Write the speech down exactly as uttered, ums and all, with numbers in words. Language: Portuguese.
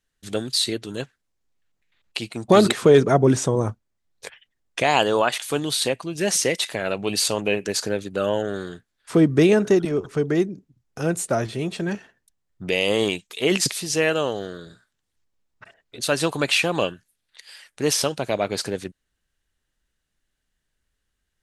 Não muito cedo, né? Que que, Quando que inclusive, foi a abolição lá? cara, eu acho que foi no século dezessete, cara, a abolição da, da escravidão. Foi bem anterior, foi bem antes da gente, né? Bem, eles que fizeram. Eles faziam, como é que chama? Pressão pra acabar com a escravidão.